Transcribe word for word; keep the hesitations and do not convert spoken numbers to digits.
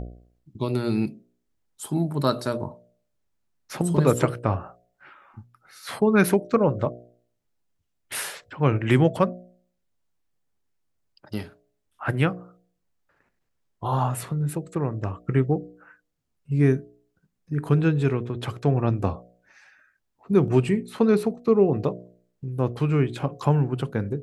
이거는 손보다 작아. 손에 손보다 쏙, 작다. 손에 쏙 들어온다? 저걸 리모컨? 아니야. 아니야? 아, 손에 쏙 들어온다. 그리고 이게 이 건전지로도 작동을 한다. 근데 뭐지? 손에 쏙 들어온다? 나 도저히 자- 감을 못 잡겠는데?